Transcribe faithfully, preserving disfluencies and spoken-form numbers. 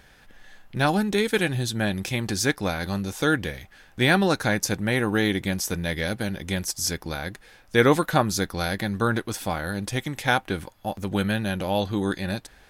Now when David and his men came to Ziklag on the third day, the Amalekites had made a raid against the Negeb and against Ziklag. They had overcome Ziklag and burned it with fire, and taken captive all the women and all who were in it,